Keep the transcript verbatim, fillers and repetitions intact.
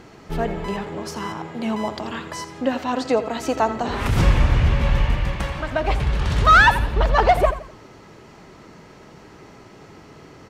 Ava diagnosa pneumotoraks. Udah Ava harus dioperasi, Tante. Mas Bagas! Mas! Mas Bagas ya!